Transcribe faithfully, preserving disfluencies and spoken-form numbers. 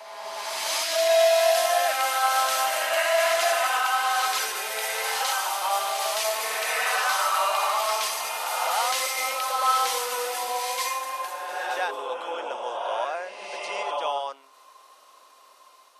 Cha nuôi tôi là một gói chi tròn